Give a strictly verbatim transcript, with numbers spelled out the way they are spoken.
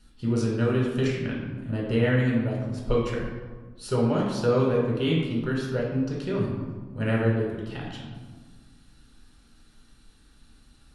He was a noted fisherman and a daring and reckless poacher, so much so that the gamekeepers threatened to kill him whenever they could catch him.